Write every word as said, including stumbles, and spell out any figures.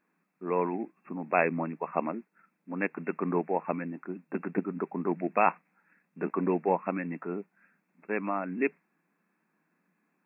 loolu sunu baay moo ñu ko xamal mu nekk dëkkandoo boo xamee ni que dëgg dëgg dëkkandoo bu baax dëkkandoo boo xamee ni que vraiment lépp